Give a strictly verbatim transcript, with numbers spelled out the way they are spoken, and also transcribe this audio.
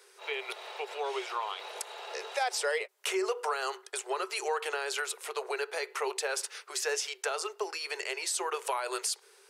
before it was drawing. That's right. Caleb Brown is one of the organizers for the Winnipeg protest who says he doesn't believe in any sort of violence